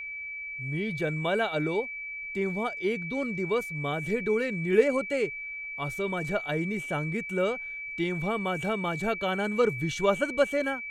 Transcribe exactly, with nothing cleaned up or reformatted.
मी जन्माला आलो तेव्हा एक दोन दिवस माझे डोळे निळे होते असं माझ्या आईनी सांगितलं तेव्हा माझा माझ्या कानांवर विश्वासच बसेना.